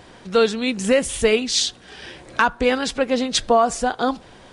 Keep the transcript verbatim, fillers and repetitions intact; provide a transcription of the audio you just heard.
dois mil e dezesseis, apenas para que a gente possa ampliar